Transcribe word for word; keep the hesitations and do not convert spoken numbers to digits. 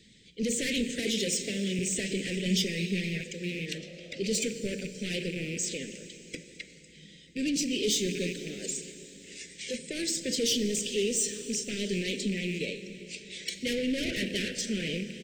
In deciding prejudice following the second evidentiary hearing after remand, the district court applied the wrong standard. Moving to the issue of good cause. The first petition in this case was filed in nineteen ninety-eight. Now we know at that time